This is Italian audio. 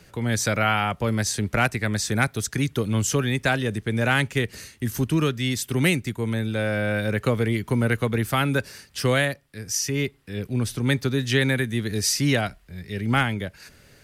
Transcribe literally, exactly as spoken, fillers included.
Come sarà poi messo in pratica, messo in atto, scritto non solo in Italia, dipenderà anche il futuro di strumenti come il Recovery, come il Recovery Fund, cioè se uno strumento del genere sia e rimanga